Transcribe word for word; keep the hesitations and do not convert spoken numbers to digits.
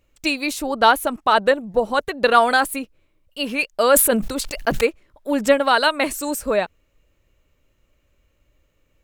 TV show ਦਾ ਸੰਪਾਦਨ ਬਹੁਤ ਡਰਾਉਣਾ ਸੀ। ਇਹ ਅਸੰਤੁਸ਼ਟ ਅਤੇ ਉਲਝਣ ਵਾਲਾ ਮਹਿਸੂਸ ਹੋਇਆ।